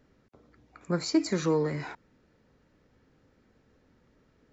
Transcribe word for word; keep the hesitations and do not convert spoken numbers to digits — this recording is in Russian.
во все тяжелые